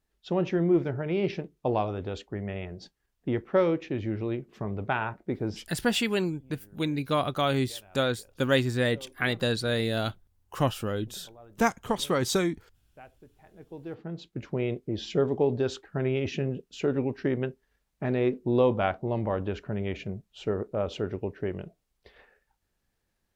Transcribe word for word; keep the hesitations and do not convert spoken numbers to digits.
So once you remove the herniation, a lot of the disc remains. The approach is usually from the back because... Especially when the, when you got a guy who does the Razor's Edge and it does a uh, Crossroads. That Crossroads, so... That's the technical difference between a cervical disc herniation surgical treatment and a low back lumbar disc herniation sur uh, surgical treatment.